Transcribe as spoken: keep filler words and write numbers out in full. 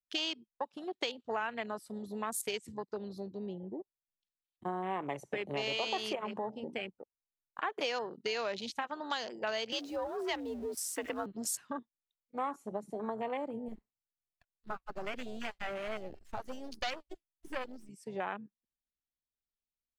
Fiquei pouquinho tempo lá, né, nós fomos uma sexta e voltamos um domingo. Ah, mas Foi deu pra bem, passear bem um pouquinho pouco. tempo. Ah, deu, deu. A gente tava numa galeria de onze amigos, você tem uma noção? Nossa, vai ser uma galerinha. Uma galerinha, é. Fazem uns dez anos isso já.